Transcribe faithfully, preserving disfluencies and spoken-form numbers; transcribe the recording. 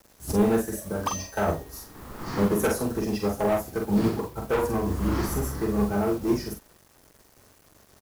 sem necessidade de caos. Então, esse assunto que a gente vai falar fica comigo até o final do vídeo. Se inscreva no canal e deixe